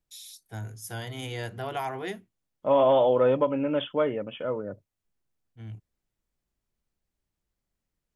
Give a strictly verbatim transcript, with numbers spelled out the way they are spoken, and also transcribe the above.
است- ثواني، هي دولة عربية؟ اه اه، قريبة مننا شوية مش قوي يعني. مم.